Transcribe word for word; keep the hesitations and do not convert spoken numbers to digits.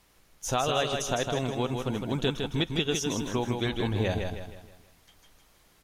Zahlreiche Zeitungen wurden von dem Unterdruck mitgerissen und flogen wild umher.